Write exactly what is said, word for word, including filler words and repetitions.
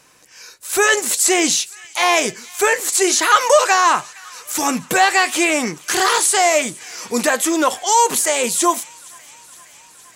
fünfzig! Ey, fünfzig Hamburger! Von Burger King! Krass, ey! Und dazu noch Obst, ey! So